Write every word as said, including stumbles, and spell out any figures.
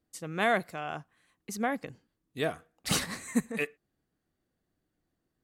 in America is American. Yeah. it,